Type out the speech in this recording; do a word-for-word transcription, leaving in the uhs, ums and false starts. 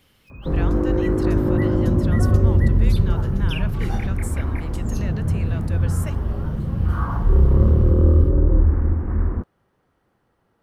Branden inträffade i en transformatorbyggnad nära flygplatsen, vilket ledde till att över sex